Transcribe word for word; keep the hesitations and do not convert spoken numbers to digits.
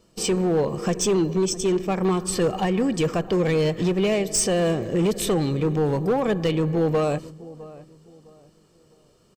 Всего хотим внести информацию о людях, которые являются лицом любого города, любого